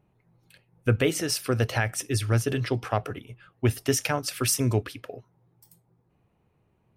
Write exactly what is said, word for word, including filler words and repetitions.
The basis for the tax is residential property, with discounts for single people.